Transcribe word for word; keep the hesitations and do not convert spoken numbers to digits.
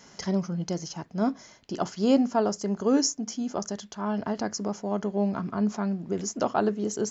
Trennung schon hinter sich hat, ne? Die auf jeden Fall aus dem größten Tief, aus der totalen Alltagsüberforderung am Anfang, wir wissen doch alle, wie es ist,